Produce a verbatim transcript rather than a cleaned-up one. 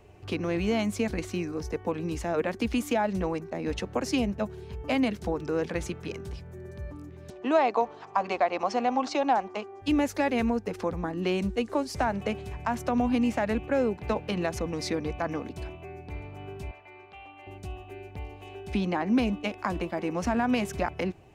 que no evidencie residuos de polinizador artificial noventa y ocho por ciento en el fondo del recipiente. Luego agregaremos el emulsionante y mezclaremos de forma lenta y constante hasta homogenizar el producto en la solución etanólica. Finalmente agregaremos a la mezcla el